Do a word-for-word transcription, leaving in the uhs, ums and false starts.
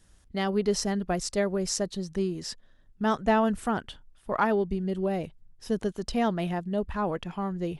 Now we descend by stairways such as these. Mount thou in front, for I will be midway, so that the tail may have no power to harm thee.